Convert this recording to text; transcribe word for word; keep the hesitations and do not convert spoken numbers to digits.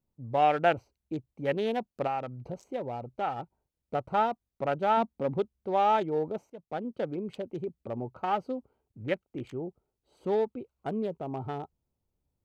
borders इत्यनेन प्रारब्धस्य वार्ता तथा प्रजाप्रभुत्वायोगस्य पञ्चविंशतिः प्रमुखासु व्यक्तिषु सोऽपि अन्यतमः